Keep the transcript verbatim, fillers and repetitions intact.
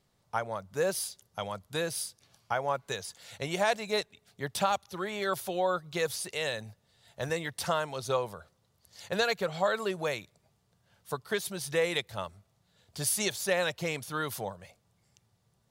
I want this, I want this, I want this. And you had to get your top three or four gifts in, and then your time was over. And then I could hardly wait for Christmas Day to come to see if Santa came through for me.